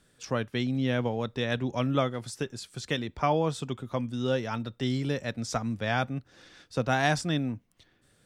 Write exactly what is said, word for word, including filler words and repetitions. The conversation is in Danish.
Metroidvania, hvor det er, at du unlocker forskellige powers, så du kan komme videre i andre dele af den samme verden. Så der er sådan en